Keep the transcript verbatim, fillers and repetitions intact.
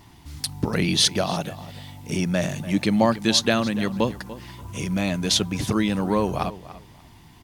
Praise God. Amen. You can mark this down in your book. Amen. This will be three in a row. I'll